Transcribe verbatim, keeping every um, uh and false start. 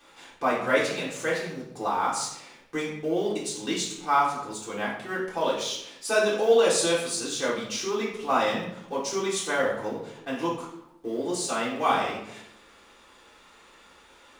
By grating and fretting the glass, bring all its least particles to an accurate polish, so that all their surfaces shall be truly plane or truly spherical and look all the same way.